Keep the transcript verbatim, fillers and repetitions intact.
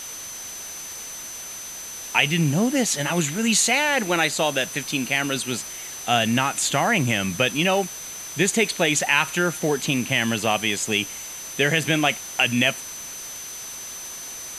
I didn't know this, and I was really sad when I saw that fifteen Cameras was uh, not starring him. But, you know, this takes place after fourteen Cameras, obviously. There has been, like, a Netflix...